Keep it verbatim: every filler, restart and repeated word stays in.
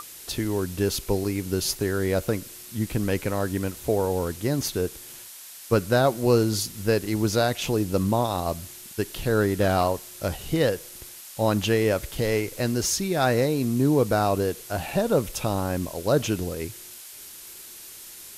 to or disbelieve this theory. I think you can make an argument for or against it, but that was that it was actually the mob that carried out a hit on J F K, and the C I A knew about it ahead of time, allegedly.